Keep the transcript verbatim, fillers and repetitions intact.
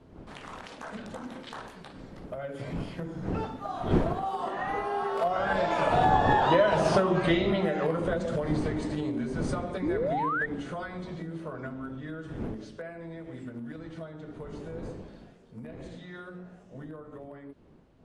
All right, thank you. All right. Yes, so gaming at OdaFest twenty sixteen. This is something that we have been trying to do for a number of years. We've been expanding it. We've been really trying to push this. Next year, we are going